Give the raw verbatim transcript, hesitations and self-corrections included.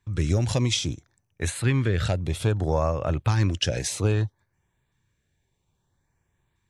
ביום חמישי, עשרים ואחד בפברואר אלפיים ותשע עשרה,